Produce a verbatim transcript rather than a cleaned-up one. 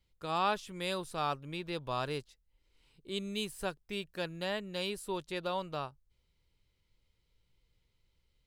काश में उस आदमी दे बारे च इन्नी सख्ती कन्नै नेईं सोचे दा होंदा।